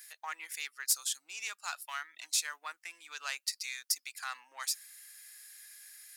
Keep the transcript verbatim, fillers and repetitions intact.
on your favorite social media platform and share one thing you would like to do to become more